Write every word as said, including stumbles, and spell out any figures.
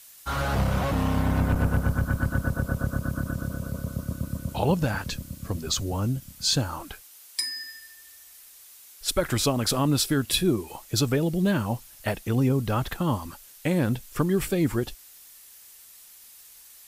All of that from this one sound. Spectrasonics Omnisphere two is available now at ilio dot com and from your favorite